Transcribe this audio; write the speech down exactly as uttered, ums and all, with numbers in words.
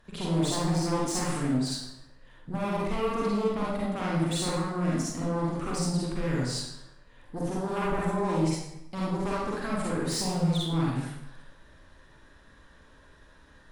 care shall result sufferings. Now the code that ye might confine for several months in all the prisons of Paris, with the Lord of the late, and without the comfort of seeing his wife.